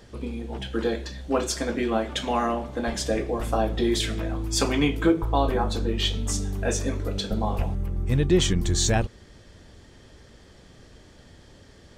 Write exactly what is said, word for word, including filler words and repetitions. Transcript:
being able to predict what it's going to be like tomorrow, the next day, or five days from now. So we need good quality observations as input to the model. In addition to satellite